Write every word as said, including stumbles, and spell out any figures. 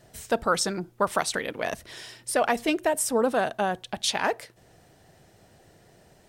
the person we're frustrated with. So I think that's sort of a, a, a check.